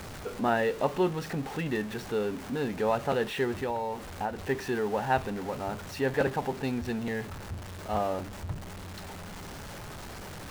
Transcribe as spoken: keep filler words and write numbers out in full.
my upload was completed just a minute ago. I thought I'd share with y'all how to fix it or what happened or whatnot. See, I've got a couple things in here. Uh,